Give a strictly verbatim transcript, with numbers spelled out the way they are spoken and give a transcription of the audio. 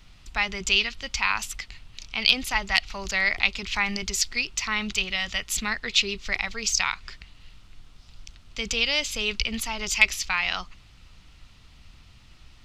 by the date of the task, and inside that folder I could find the discrete time data that SMART retrieved for every stock. The data is saved inside a text file,